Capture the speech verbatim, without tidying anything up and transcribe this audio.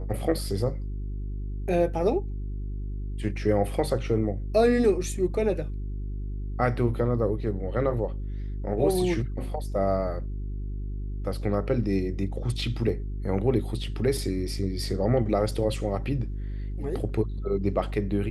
En France, c'est ça? Euh, pardon? Tu, tu es en France actuellement? Oh non, non, je suis au Canada. Ah, t'es au Canada, ok, bon, rien à voir. En gros, si Oh tu oui. vis en France, t'as, t'as ce qu'on appelle des, des croustilles poulets. Et en gros, les croustilles poulets, c'est c'est- c'est vraiment de la restauration rapide. Ils te Oui. proposent euh, des barquettes de riz.